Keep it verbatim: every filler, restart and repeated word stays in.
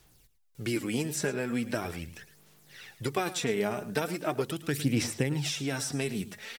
Biruințele lui David. După aceea, David a bătut pe filisteni și i-a smerit